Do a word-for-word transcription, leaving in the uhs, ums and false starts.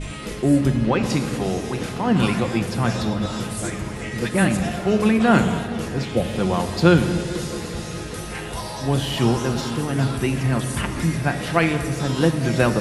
all been waiting for, we finally got the title and the game, formerly known as Breath of the Wild two. Was short, there was still enough details packed into that trailer to send Legend of Zelda